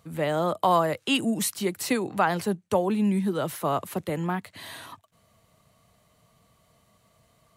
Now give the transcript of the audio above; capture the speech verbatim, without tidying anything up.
været. Og E U's direktiv var altså dårlige nyheder for, for Danmark.